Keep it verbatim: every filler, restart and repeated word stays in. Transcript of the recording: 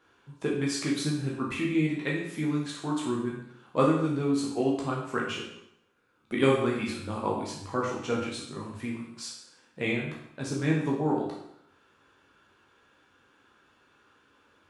that Miss Gibson had repudiated any feelings towards Reuben other than those of old-time friendship. But young ladies are not always impartial judges of their own feelings, and, as a man of the world,